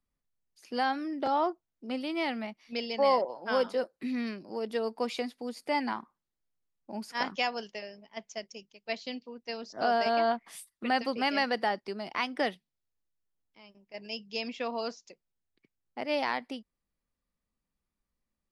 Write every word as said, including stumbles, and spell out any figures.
Slum dog millionaire में। वो millionaire, वो हाँ। जो वो जो क्वेश्चंस पूछते हैं ना, हाँ उसका। क्या बोलते हो? अच्छा ठीक है, क्वेश्चन पूछते हो उसका होता है क्या? आ, फिर मैं तो पू- मैं ठीक है। मैं बताती हूँ, मैं एंकर। एंकर नहीं, गेम शो होस्ट। अरे यार ठीक।